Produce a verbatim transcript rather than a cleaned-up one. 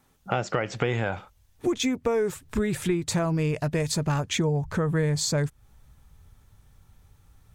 Uh, it's great to be here. Would you both briefly tell me a bit about your careers so far?